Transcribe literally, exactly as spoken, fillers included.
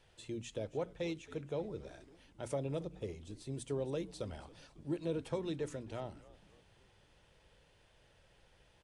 Huge stack. What page could go with that? I find another page that seems to relate somehow, written at a totally different time.